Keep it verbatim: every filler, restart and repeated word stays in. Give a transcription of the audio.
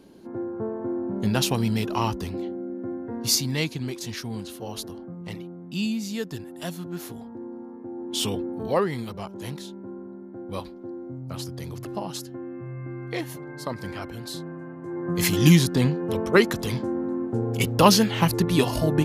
And that's why we made our thing. You see, Naked makes insurance faster and easier than ever before. So worrying about things, well, that's the thing of the past. If something happens, if you lose a thing or break a thing, it doesn't have to be a whole big